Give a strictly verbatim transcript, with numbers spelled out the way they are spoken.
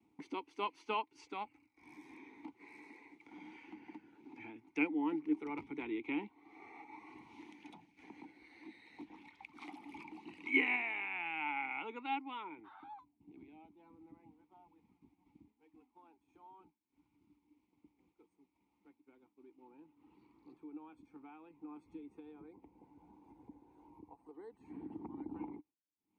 Stop, stop, stop, stop. Okay, don't whine, lift it right up for Daddy, okay? Yeah! Look at that one! Here we are down in the Rangi River with regular client Sean. Got some, back your back up a little bit more, man. Onto a nice Trevally, nice G T, I think. Off the bridge on a cranky